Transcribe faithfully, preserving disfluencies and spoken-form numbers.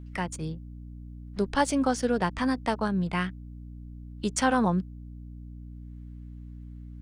까지 높아진 것으로 나타났다고 합니다. 이처럼 엄